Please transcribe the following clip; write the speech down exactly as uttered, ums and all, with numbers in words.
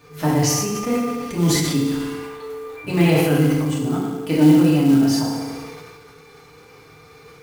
Φανταστείτε τη μουσική του. Είμαι η Αφροδίτη Κοσμά και τον έχω για ένα βασό.